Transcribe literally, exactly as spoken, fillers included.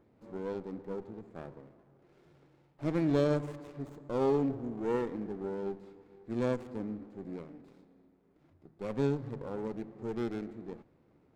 world and go to the Father. Having loved his own who were in the world, he loved them to the end. The devil had already put it into the